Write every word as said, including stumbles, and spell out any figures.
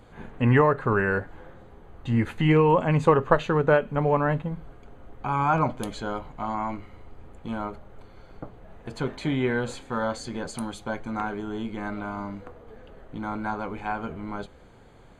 in your career, do you feel any sort of pressure with that number one ranking? Uh, I don't think so. Um, you know, it took two years for us to get some respect in the Ivy League, and um, you know, now that we have it, we might.